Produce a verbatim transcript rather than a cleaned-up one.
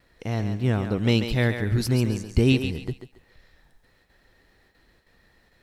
And, you know, the main character, whose name is David,